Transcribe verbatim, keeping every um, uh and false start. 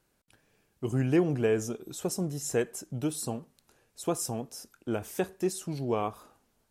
Rue Léon Glaise, soixante-dix-sept, deux cents soixante La Ferté-sous-Jouarre